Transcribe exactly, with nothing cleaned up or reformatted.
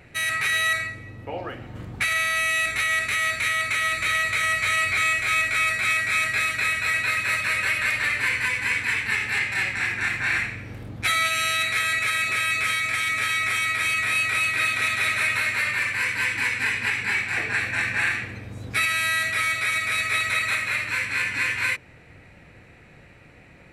Boring.